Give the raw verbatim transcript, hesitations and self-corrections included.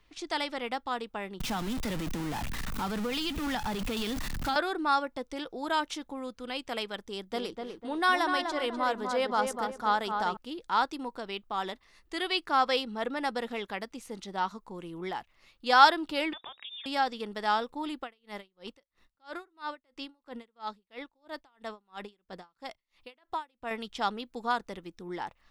கட்சித் தலைவர் எடப்பாடி பழனிசாமி தெரிவித்துள்ளார். அவர் வெளியிட்டுள்ள அறிக்கையில், கரூர் மாவட்டத்தில் ஊராட்சி குழு துணைத் தலைவர் தேர்தலில் முன்னாள் அமைச்சர் எம் ஆர் விஜயபாஸ்கர் காரை தாக்கி அதிமுக வேட்பாளர் திருவிக்காவை மர்ம நபர்கள் கடத்தி சென்றதாக கூறியுள்ளார். யாரும் கேள்வி முடியாது என்பதால் கூலிப்படையினரை வைத்து கரூர் மாவட்ட திமுக நிர்வாகிகள் கோர தாண்டவம் ஆடியிருப்பதாக எடப்பாடி பழனிசாமி புகார் தெரிவித்துள்ளார்.